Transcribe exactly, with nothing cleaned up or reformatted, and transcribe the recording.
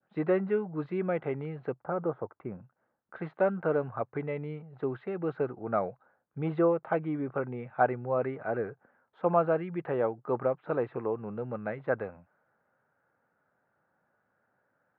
जिदाइनजौ गुजि मायथाइनि जोबथा दशकथिं खृष्टान धोरोम हाबफैनायनि जौसे बोसोर उनाव मिज' थागिबिफोरनि हारिमुआरि आरो समाजारि बिथायाव गोब्राब सोलाय-सोल' नुनो मोननाय जादों।